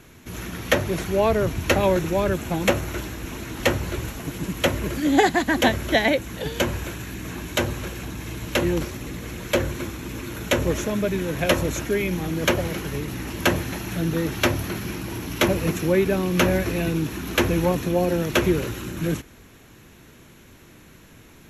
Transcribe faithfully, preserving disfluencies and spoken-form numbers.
this water-powered water pump. Okay. Is for somebody that has a stream on their property, and they it's way down there, and they want the water up here. There's